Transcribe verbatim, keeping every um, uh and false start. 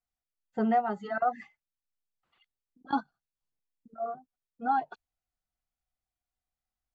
Son demasiado. No, no, no.